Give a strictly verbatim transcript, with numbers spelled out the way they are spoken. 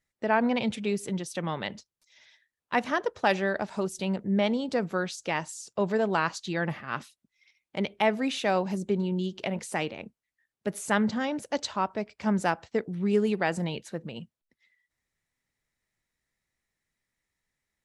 that I'm going to introduce in just a moment. I've had the pleasure of hosting many diverse guests over the last year and a half, and every show has been unique and exciting, but sometimes a topic comes up that really resonates with me.